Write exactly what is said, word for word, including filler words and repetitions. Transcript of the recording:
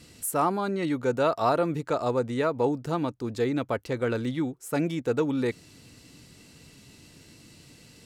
ಸಾಮಾನ್ಯ ಯುಗದ ಆರಂಭಿಕ ಅವಧಿಯ ಬೌದ್ಧ ಮತ್ತು ಜೈನ ಪಠ್ಯಗಳಲ್ಲಿಯೂ ಸಂಗೀತದ ಉಲ್ಲೇಖವಿದೆ.